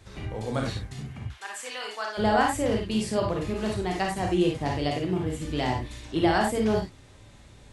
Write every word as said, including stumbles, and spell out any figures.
o comercio. Marcelo, y cuando la base del piso, por ejemplo, es una casa vieja que la queremos reciclar y la base no